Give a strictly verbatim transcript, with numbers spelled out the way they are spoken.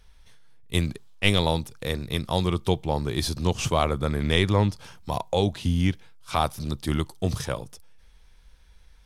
In Engeland en in andere toplanden is het nog zwaarder dan in Nederland. Maar ook hier gaat het natuurlijk om geld.